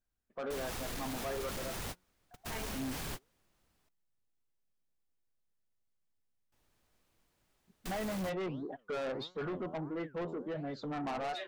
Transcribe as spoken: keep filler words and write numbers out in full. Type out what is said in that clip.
पड़े रहते हैं अपना मोबाइल वगैरह। नहीं नहीं, मेरी स्टडी तो कंप्लीट हो चुकी है, मैं इस समय महाराष्ट्र